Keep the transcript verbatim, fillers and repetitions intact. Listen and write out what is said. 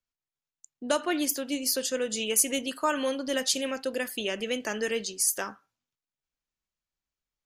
Dopo gli studi di sociologia si dedicò al mondo della cinematografia, diventando regista.